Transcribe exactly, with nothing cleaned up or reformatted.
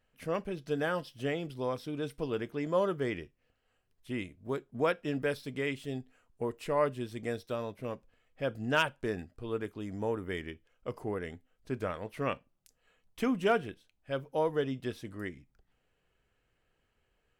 Trump has denounced James' lawsuit as politically motivated. Gee, what, what investigation or charges against Donald Trump have not been politically motivated, according to Donald Trump? Two judges have already disagreed.